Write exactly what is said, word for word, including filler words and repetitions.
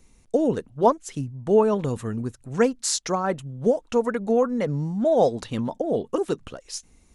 All at once he boiled over and with great strides walked over to Gordon and mauled him all over the place.